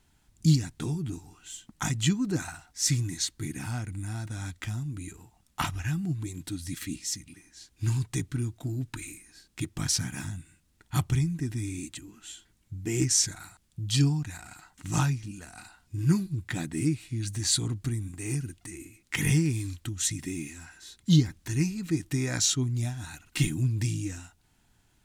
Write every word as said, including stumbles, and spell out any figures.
y a todos. Ayuda sin esperar nada a cambio. Habrá momentos difíciles. No te preocupes, que pasarán. Aprende de ellos. Besa, llora, baila. Nunca dejes de sorprenderte. Cree en tus ideas y atrévete a soñar que un día